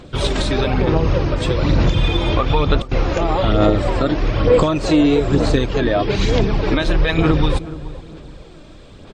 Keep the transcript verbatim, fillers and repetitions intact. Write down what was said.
Season में अच्छे और बहुत अच्छे। सर कौन सी से खेले आप? मैं सर बेंगलुरु बुल्स